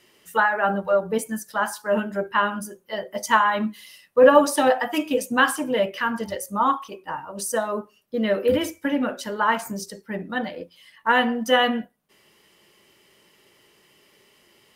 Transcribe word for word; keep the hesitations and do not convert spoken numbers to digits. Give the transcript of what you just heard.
fly around the world business class for a hundred pounds a, a time. But also, I think it's massively a candidate's market now. So, you know, it is pretty much a license to print money. And um,